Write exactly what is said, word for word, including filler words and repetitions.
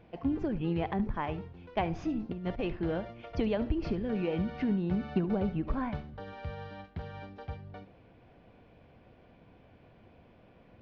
工作人员安排。感谢您的配合，九阳冰雪乐园祝您游玩愉快。